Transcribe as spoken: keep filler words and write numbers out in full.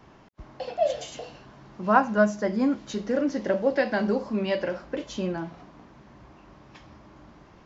ваз двадцать один четырнадцать работает на двух метрах. Причина.